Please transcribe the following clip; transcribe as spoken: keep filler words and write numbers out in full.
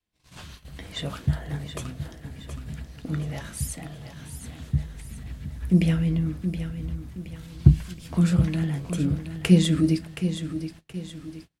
journal, journal, universel, bienvenue, bienvenue, bienvenue, au journal intime que je vous découvre, que je vous découvre, que je vous découvre.